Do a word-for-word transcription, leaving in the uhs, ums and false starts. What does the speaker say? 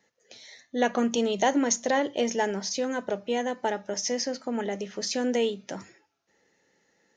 La continuidad muestral es la noción apropiada para procesos como la difusión de hito.